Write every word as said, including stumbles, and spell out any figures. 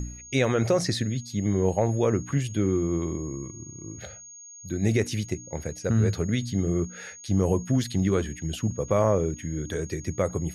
Et en même temps, c'est celui qui me renvoie le plus de, de négativité, en fait. Ça mmh. peut être lui qui me, qui me repousse, qui me dit « Ouais, tu me saoules, papa, tu t'es pas comme il